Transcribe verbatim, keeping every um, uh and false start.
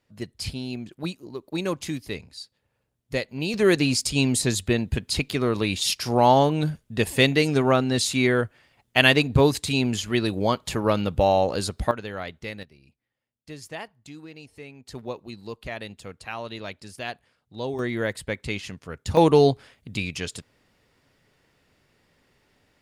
the teams, we look, we know two things. That neither of these teams has been particularly strong defending the run this year, and I think both teams really want to run the ball as a part of their identity. Does that do anything to what we look at in totality? Like, does that lower your expectation for a total? Do you just